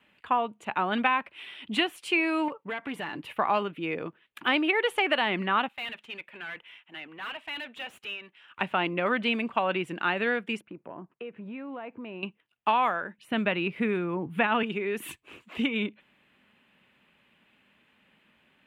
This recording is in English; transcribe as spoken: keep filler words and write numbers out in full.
called To Ellenback, just to represent for all of you. I'm here to say that I am not a fan of Tina Kennard, and I am not a fan of Justine. I find no redeeming qualities in either of these people. If you, like me, are somebody who values the